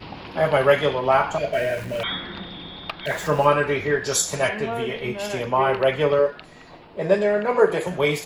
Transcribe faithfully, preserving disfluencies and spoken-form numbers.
I have my regular laptop. I have my extra monitor here just connected via H D M I regular. And then there are a number of different ways